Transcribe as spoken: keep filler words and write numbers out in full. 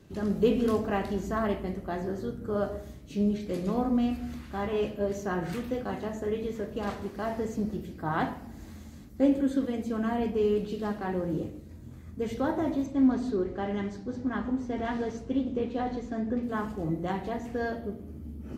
Dăm debirocratizare, pentru că ați văzut că și niște norme care să ajute ca această lege să fie aplicată simplificat pentru subvenționare de gigacalorie. Deci toate aceste măsuri care le-am spus până acum se leagă strict de ceea ce se întâmplă acum, de această